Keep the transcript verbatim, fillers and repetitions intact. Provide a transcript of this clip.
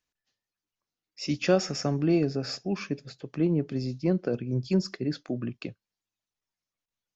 Сейчас Ассамблея заслушает выступление президента Аргентинской Республики.